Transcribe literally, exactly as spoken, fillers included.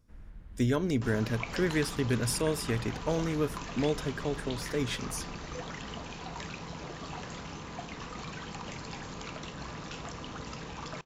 The Omni brand had previously been associated only with multicultural stations.